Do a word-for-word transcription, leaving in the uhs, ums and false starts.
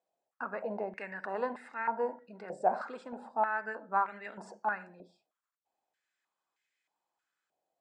Aber in der generellen Frage, in der sachlichen Frage waren wir uns einig.